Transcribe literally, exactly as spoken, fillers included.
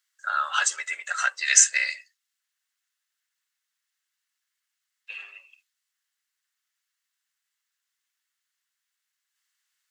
あの初めて見た感じですね。